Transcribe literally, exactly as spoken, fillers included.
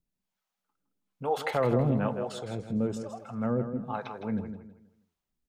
North Carolina also has the most American Idol women.